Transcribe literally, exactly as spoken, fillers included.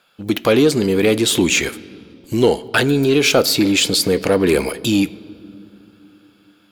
быть полезными в ряде случаев, но они не решат все личностные проблемы и